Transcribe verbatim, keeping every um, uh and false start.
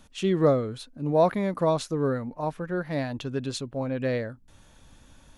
She rose, and walking across the room, offered her hand to the disappointed heir.